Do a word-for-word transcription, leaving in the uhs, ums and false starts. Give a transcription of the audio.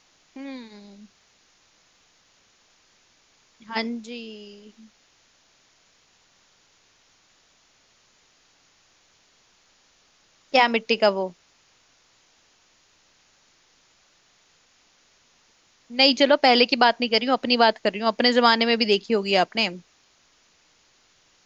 हम्म। हाँ जी। क्या मिट्टी का वो? नहीं, चलो पहले की बात नहीं कर रही हूँ, अपनी बात कर रही हूँ। अपने जमाने में भी देखी होगी आपने।